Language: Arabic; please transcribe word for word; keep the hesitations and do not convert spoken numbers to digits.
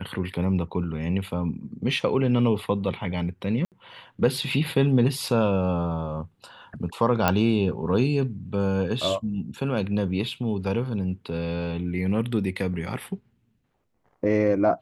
اخره الكلام ده كله يعني. فمش هقول ان انا بفضل حاجة عن التانية. بس في فيلم لسه متفرج عليه قريب، آه، اه، اسمه فيلم اجنبي اسمه ذا ريفننت، ليوناردو دي كابريو، عارفه؟ إيه لا،